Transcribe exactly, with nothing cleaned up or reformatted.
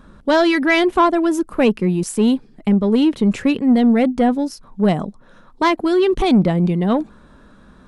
Well, your grandfather was a Quaker, you see, and believed in treating them red devils well, like William Penn done, you know.